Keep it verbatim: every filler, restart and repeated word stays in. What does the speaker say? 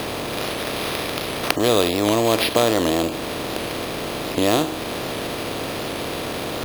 Really, you want to watch Spider-Man? Yeah?